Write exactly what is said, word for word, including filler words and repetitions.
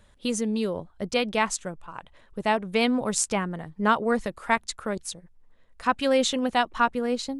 He is a mule, a dead gastropod, without vim or stamina, not worth a cracked kreutzer. Copulation without population?